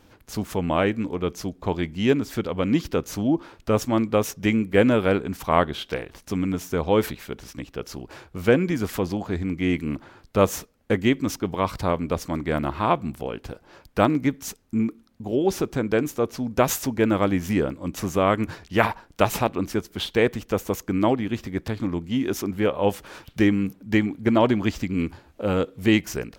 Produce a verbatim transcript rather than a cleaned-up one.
zu vermeiden oder zu korrigieren. Es führt aber nicht dazu, dass man das Ding generell in Frage stellt. Zumindest sehr häufig führt es nicht dazu. Wenn diese Versuche hingegen das Ergebnis gebracht haben, das man gerne haben wollte, dann gibt es eine große Tendenz dazu, das zu generalisieren und zu sagen, ja, das hat uns jetzt bestätigt, dass das genau die richtige Technologie ist und wir auf dem, dem genau dem richtigen äh, Weg sind.